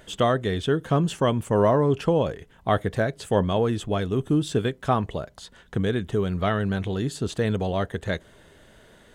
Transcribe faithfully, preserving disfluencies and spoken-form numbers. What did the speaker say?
Stargazer comes from Ferraro Choi, architects for Maui's Wailuku Civic Complex, committed to environmentally sustainable architecture.